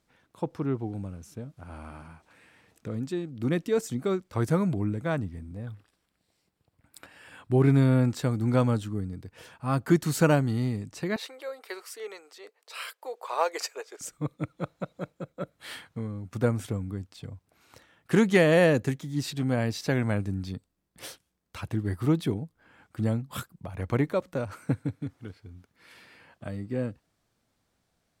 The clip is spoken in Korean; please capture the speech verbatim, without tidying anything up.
커플을 보고 말았어요. 아, 너 이제 눈에 띄었으니까 더 이상은 몰래가 아니겠네요. 모르는 척 눈 감아주고 있는데 아, 그 두 사람이 제가 신경이 계속 쓰이는지 자꾸 과하게 잘해줘서 어, 부담스러운 거 있죠. 그러게 들키기 싫으면 아예 시작을 말든지. 다들 왜 그러죠? 그냥 확 말해버릴까 보다. 그러셨는데 아, 이게